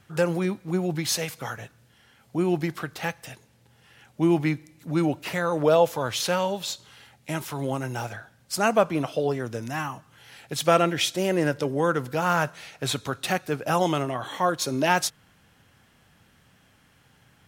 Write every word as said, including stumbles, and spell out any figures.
then we, we will be safeguarded. We will be protected. We will be, we will care well for ourselves and for one another. It's not about being holier than thou. It's about understanding that the Word of God is a protective element in our hearts, and that's